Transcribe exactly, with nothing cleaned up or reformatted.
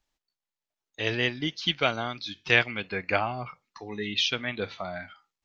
Elle est l'équivalent du terme de gare pour les chemins de fer.